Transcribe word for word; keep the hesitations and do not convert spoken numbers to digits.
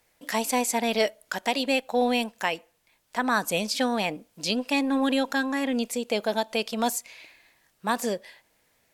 開催される語り部講演会、多摩全生園人権の森を考えるについて伺っていきます。まず、